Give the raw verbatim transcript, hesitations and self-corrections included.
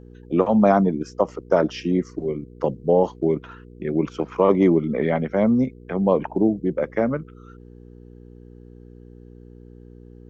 اللي هم يعني الاستاف بتاع الشيف والطباخ وال... والسفراجي وال... يعني فاهمني، هم الكرو بيبقى كامل.